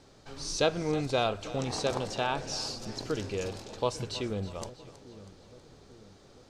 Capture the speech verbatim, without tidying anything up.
Seven wounds out of twenty-seven attacks. It's pretty good. Plus the two invuln.